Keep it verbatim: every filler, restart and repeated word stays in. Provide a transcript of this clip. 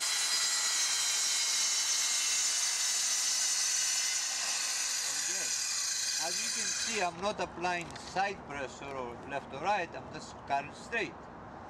As you can see, I'm not applying side pressure or left or right, I'm just cutting straight.